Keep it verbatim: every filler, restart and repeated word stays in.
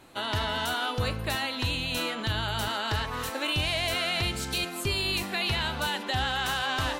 Ой, калина, в речке тихая вода,